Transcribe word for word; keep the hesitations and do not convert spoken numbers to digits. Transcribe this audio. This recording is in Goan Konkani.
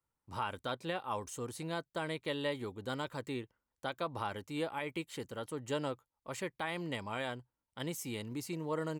भारतांतल्या आउटसोर्सिंगांत ताणें केल्ल्या योगदाना खातीर ताका भारतीय आयटी क्षेत्राचो जनक अशें टायम नेमाळ्यान आनी सीएनबीसीन वर्णन